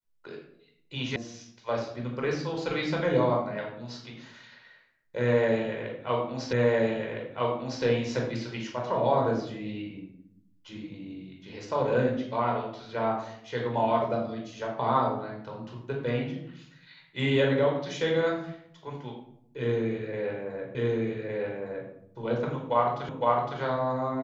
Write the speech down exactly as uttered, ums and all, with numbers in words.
Em geral, vai subir no preço ou o serviço é melhor, né? Alguns que é, alguns, é, alguns têm serviço vinte e quatro horas de, de, de restaurante, bar, outros já chega uma hora da noite e já param, né? Então tudo depende. E é legal que tu chega, quando tu, é, é, tu entra no quarto, no quarto já